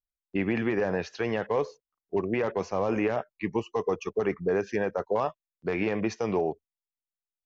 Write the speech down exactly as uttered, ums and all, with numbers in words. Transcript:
Ibilbidean estreinakoz, Urbiako Zabaldia, Gipuzkoako txokorik berezienetakoa, begien bisten dugu.